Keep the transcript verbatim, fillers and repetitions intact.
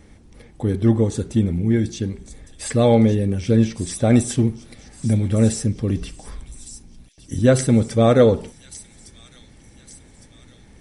koji je drugao sa Tinom Ujovićem, slao me je na željezničku stanicu da mu donesem Politiku. I ja sam otvarao